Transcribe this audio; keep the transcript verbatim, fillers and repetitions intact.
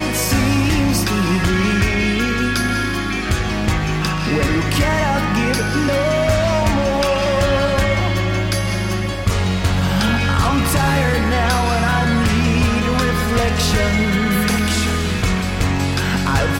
It seems to be when you cannot give it no more. I'm tired now and I need reflection. I've